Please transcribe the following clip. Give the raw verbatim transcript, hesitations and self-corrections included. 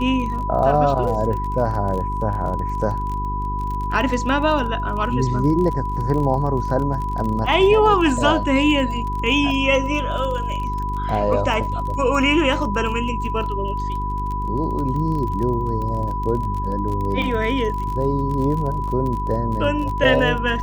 فيها. اه عرفتها عرفتها عرفتها. عارف اسمها بقى ولا لا؟ انا ما اعرفش اسمها. دي اللي كانت في فيلم عمر وسلمى اما ايوه بالظبط، هي دي هي دي الاغنيه. ايوه بتاعت وقولي له ياخد باله منك، دي برضو بموت فيها. وقولي له ياخد باله منك. ايوه هي دي. زي ما كنت انا كنت انا